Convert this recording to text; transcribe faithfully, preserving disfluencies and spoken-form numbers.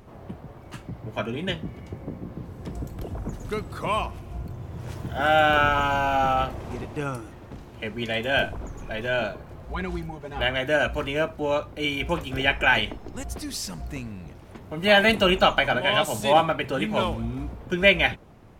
ผมขอดูนิดนึง Good call อ่า Get it done Heavy Rider Rider When are we moving out แรง Rider พวกนี้ก็พวกไอ้พวกยิงระยะไกล Let's do something ผมจะเล่นตัวนี้ต่อไปก่อนแล้วกันครับผมเพราะว่ามันเป็นตัวที่ผมเพิ่งเล่นไง